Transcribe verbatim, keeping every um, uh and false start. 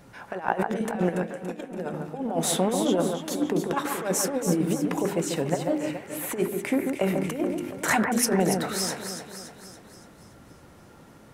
Voilà, un véritable hymne au mensonge qui peut parfois sauver des vies professionnelles. C Q F D, très bonne semaine à tous.